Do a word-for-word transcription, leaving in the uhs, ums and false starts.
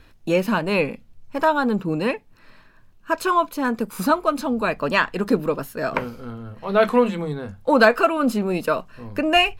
예산을 해당하는 돈을 하청업체한테 구상권 청구할 거냐 이렇게 물어봤어요. 에, 에. 어, 날카로운 질문이네. 어 날카로운 질문이죠. 어. 근데